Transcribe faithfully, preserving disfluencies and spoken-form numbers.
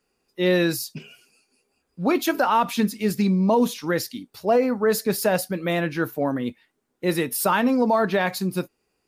is which of the options is the most risky? Play risk assessment manager for me. Is it signing Lamar Jackson to